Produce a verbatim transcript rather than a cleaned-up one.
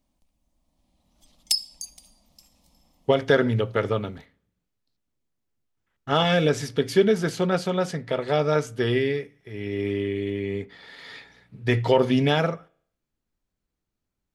¿Cuál término? Perdóname. Ah, las inspecciones de zona son las encargadas de, eh, de coordinar